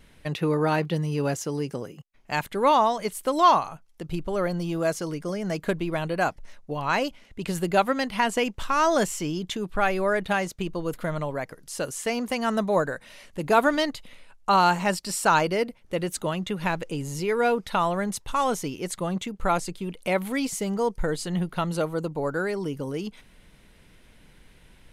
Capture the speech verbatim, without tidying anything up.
and who arrived in the U S illegally. After all, it's the law. The people are in the U S illegally, and they could be rounded up. Why? Because the government has a policy to prioritize people with criminal records. So same thing on the border. The government uh, has decided that it's going to have a zero-tolerance policy. It's going to prosecute every single person who comes over the border illegally.